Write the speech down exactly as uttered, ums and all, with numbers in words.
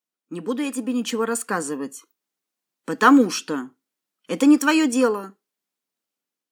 Не буду я тебе ничего рассказывать. Потому что это не твое дело.